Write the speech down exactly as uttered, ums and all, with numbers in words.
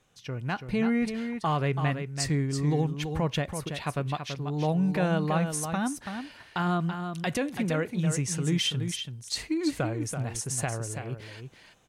During that, During period, that period, are they meant, are they meant to, to launch, launch projects, projects which have a much, have a much longer, longer lifespan? lifespan? Um, um, I don't think I don't there are think easy, there are solutions, easy solutions to, to those necessarily. necessarily.